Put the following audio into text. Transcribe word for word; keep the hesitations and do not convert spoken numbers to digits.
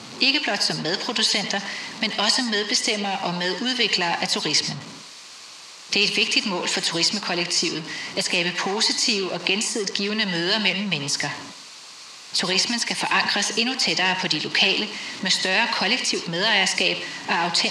Ikke blot som medproducenter, men også medbestemmere og medudviklere af turismen. Det er et vigtigt mål for turismekollektivet at skabe positive og gensidigt givende møder mellem mennesker. Turismen skal forankres endnu tættere på de lokale med større kollektivt medejerskab og autentisk